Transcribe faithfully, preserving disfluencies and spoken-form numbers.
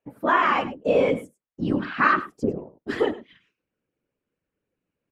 flag is you have to.